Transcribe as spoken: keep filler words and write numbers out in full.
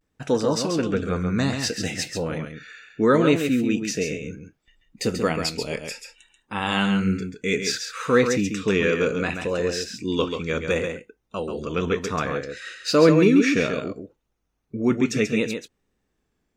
Battle's also a little bit of a mess at this point. We're only a few weeks in to the brand split, and it's pretty clear that Metal is looking a bit old, a little bit tired. So a new show would be taking its